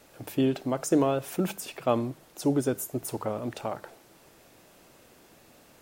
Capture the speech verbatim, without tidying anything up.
Empfiehlt maximal fünfzig Gramm zugesetzten Zucker am Tag.